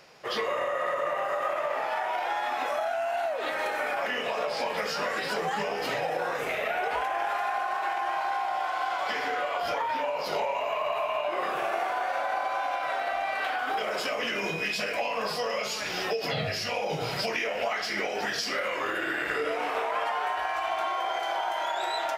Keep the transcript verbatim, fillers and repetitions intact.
Are you motherfuckers ready for Goldhorn? Give it up for Goldhorn! I gotta tell you, it's an honor for us opening the show for the almighty Obituary.